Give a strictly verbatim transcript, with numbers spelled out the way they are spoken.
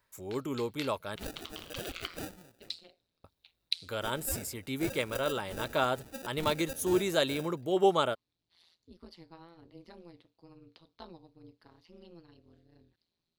फट उलोवपी लोकांच्या घरांत सी सी टी व्ही कॅमेरा लायनाकात आनी मागीर चोरी जाली म्हूण बोबो मारात. 이거 제가 냉장고에 조금 뒀다 먹어보니까 생리문 아이보를